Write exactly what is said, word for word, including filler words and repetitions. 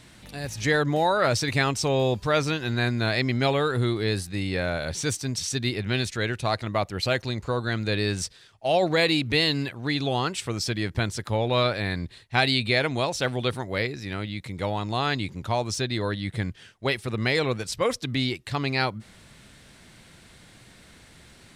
That's Jared Moore, uh, City Council President, and then uh, Amy Miller, who is the uh, Assistant City Administrator, talking about the recycling program that is already been relaunched for the city of Pensacola. And how do you get them? Well, several different ways. You know, you can go online, you can call the city, or you can wait for the mailer that's supposed to be coming out